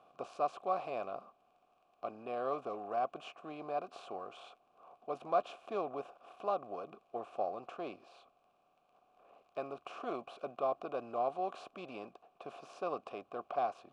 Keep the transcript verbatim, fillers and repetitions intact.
The Susquehanna, a narrow though rapid stream at its source, was much filled with floodwood or fallen trees, and the troops adopted a novel expedient to facilitate their passage.